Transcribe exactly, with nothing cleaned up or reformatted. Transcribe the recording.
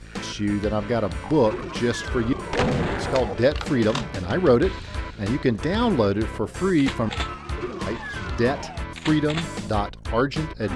you, then I've got a book just for you. It's called Debt Freedom, and I wrote it, and you can download it for free from debt freedom dot argent